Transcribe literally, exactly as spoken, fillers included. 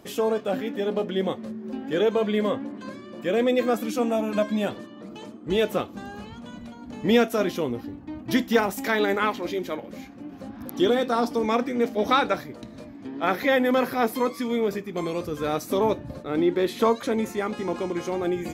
תקשורת אחי, תראה בבלימה. תראה בבלימה. תראה מי נכנס ראשון לפנייה. מי יצא? מי יצא ראשון אחי? ג'י טי אר סקייליין אר שלושים ושלוש. תראה את האסטון מרטין מפוחד אחי. אחי אני אומר לך עשרות סיבובים עשיתי במרוץ הזה, עשרות. אני בשוק כשאני סיימתי מקום ראשון, אני